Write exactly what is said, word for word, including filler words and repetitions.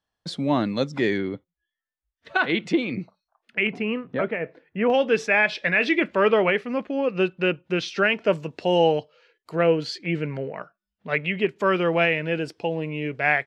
One. Let's go. eighteen. eighteen? Yep. Okay. You hold the sash, and as you get further away from the pool, the, the, the strength of the pull grows even more. Like, you get further away, and it is pulling you back